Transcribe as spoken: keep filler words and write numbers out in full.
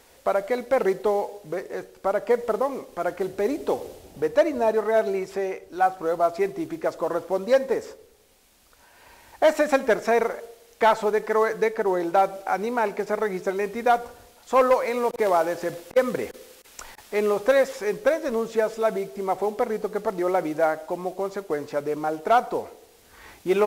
para que el perrito, para que, perdón, para que el perito veterinario realice las pruebas científicas correspondientes. Este es el tercer caso de, cru de crueldad animal que se registra en la entidad, solo en lo que va de septiembre. En, los tres, en tres denuncias, la víctima fue un perrito que perdió la vida como consecuencia de maltrato. Y en lo